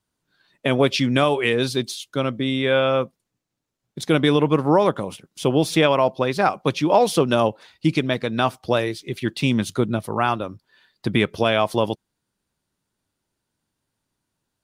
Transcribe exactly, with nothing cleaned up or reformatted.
And what you know is it's going to be uh, it's going to be a little bit of a roller coaster. So we'll see how it all plays out. But you also know he can make enough plays if your team is good enough around him to be a playoff level